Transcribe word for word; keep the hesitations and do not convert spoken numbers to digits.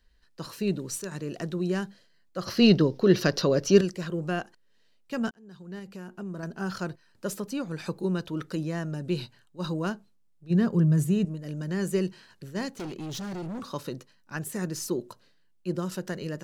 تخفيض سعر الأدوية، تخفيض كلفة فواتير الكهرباء، كما أن هناك أمرا آخر تستطيع الحكومة القيام به، وهو بناء المزيد من المنازل ذات الإيجار المنخفض عن سعر السوق، إضافة إلى